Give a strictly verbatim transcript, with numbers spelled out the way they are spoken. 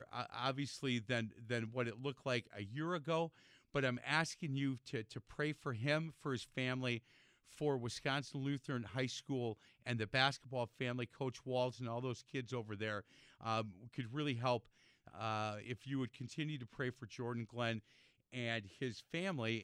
obviously, than than what it looked like a year ago. But I'm asking you to to pray for him, for his family, for Wisconsin Lutheran High School and the basketball family, Coach Walls and all those kids over there. Um, could really help uh, if you would continue to pray for Jordan Glenn and his family